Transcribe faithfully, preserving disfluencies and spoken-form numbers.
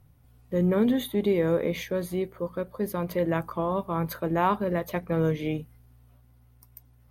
Le nom du studio est choisi pour représenter l'accord entre l'art et la technologie.